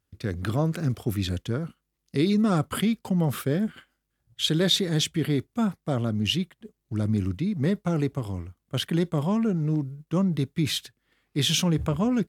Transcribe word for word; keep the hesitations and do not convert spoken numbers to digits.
était un grand improvisateur. Et il m'a appris comment faire, se laisser inspirer pas par la musique ou la mélodie, mais par les paroles. Parce que les paroles nous donnent des pistes. Et ce sont les paroles